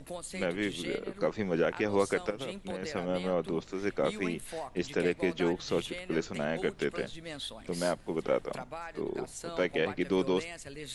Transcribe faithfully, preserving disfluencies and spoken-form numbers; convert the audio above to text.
मैं भी काफी मजाकिया हुआ करता था अपने समय में और दोस्तों से काफी इस तरह के जोक्स और चुटकुले सुनाया करते थे। तो मैं आपको बताता हूँ। तो होता क्या है कि दो दोस्त